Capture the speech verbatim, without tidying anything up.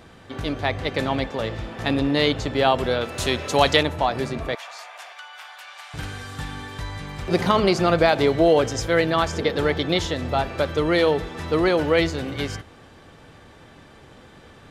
Impact economically and the need to be able to, to, to identify who's infectious. The company's not about the awards. It's very nice to get the recognition, but, but the real, the real reason is